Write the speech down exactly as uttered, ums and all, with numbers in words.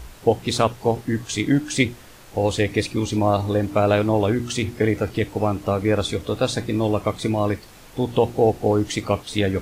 Pokkisapko yksi yksi. H C Keski-Uusimaa Lempäälä jo nolla yksi. Pelitat Kiekko Vantaa vierasjohto tässäkin nolla kaksi maalit. Tutto K K yksi kaksi ja